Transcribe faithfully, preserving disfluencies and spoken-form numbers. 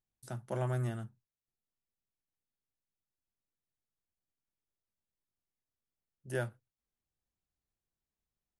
Está por la mañana. Ya.